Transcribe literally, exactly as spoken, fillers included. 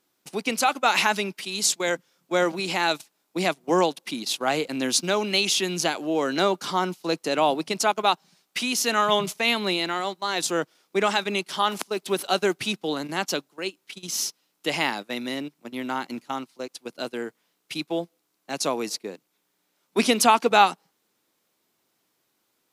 We can talk about having peace where, where we have we have world peace, right? And there's no nations at war, no conflict at all. We can talk about peace in our own family, in our own lives, where we don't have any conflict with other people, and that's a great peace to have, amen? When you're not in conflict with other people, that's always good. We can talk about